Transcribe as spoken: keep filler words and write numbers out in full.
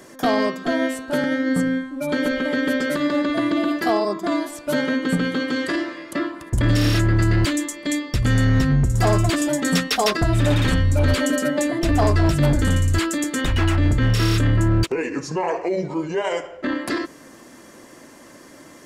Cold husbands, one penny to a penny. Cold husbands. Cold husbands, cold husbands, one penny to a penny. Cold husbands. Hey, it's not over yet.